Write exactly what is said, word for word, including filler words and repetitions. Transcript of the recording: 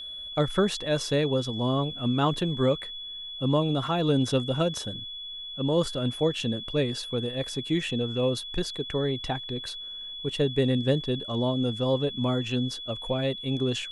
Our first essay was along a mountain brook among the highlands of the Hudson, a most unfortunate place for the execution of those piscatory tactics which had been invented along the velvet margins of quiet English